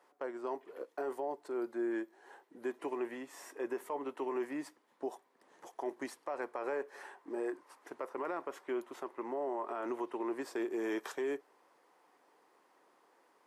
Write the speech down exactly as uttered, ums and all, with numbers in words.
Par exemple, invente des, des tournevis et des formes de tournevis pour, pour qu'on ne puisse pas réparer. Mais c'est pas très malin parce que tout simplement un nouveau tournevis est, est créé.